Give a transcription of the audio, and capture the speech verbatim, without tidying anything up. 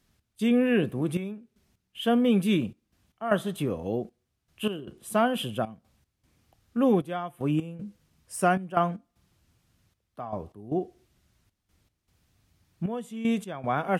今日读经，申命记二十九至三十章，路加福音三章。导读。摩西讲完二